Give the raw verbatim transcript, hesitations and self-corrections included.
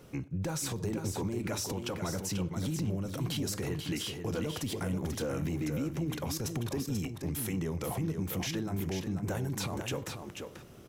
Das Hotel und Gourmet Gastro-Job-Magazin jeden Monat am Kiosk erhältlich. Oder log dich ein unter w w w punkt oscars punkt m i und finde unter hunderten von Stellenangeboten deinen Traumjob.